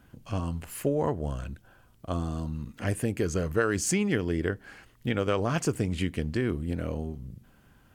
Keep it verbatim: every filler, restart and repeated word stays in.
um, for one. Um, I think as a very senior leader, you know, there are lots of things you can do, you know,